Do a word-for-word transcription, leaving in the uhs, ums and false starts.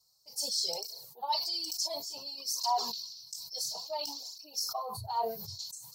for tissue, but I do tend to use um, just a plain piece of um,